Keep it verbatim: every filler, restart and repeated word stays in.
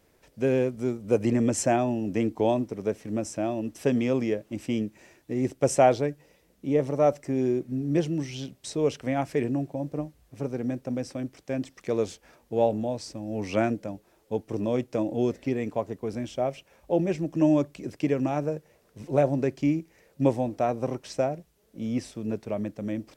de, de, da dinamação, de encontro, de afirmação, de família, enfim, e de passagem. E é verdade que mesmo as pessoas que vêm à feira e não compram, verdadeiramente também são importantes, porque elas ou almoçam, ou jantam, ou pernoitam, ou adquirem qualquer coisa em Chaves, ou mesmo que não adquiram nada, levam daqui uma vontade de regressar, e isso naturalmente também é importante.